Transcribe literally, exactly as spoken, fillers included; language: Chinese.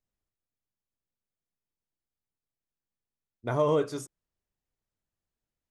然后就是